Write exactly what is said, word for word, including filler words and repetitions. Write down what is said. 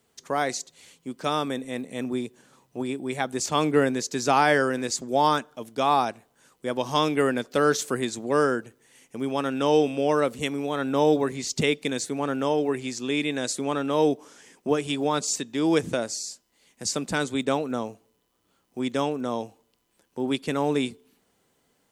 Christ, you come and, and, and we, we, we have this hunger and this desire and this want of God. We have a hunger and a thirst for His Word. And we want to know more of Him. We want to know where He's taking us. We want to know where He's leading us. We want to know what He wants to do with us. And sometimes we don't know. We don't know. But we can only